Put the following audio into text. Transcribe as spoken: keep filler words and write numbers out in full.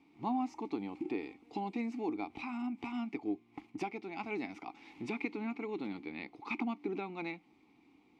回すことによってこのテニスボールがパーンパーンってこうジャケットに当たるじゃないですか。ジャケットに当たることによってねこう固まってるダウンがね